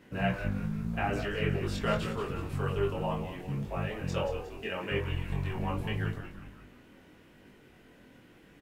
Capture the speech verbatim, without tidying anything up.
neck. As you're able to stretch further and further the longer you've been playing until, you know, maybe you can do one finger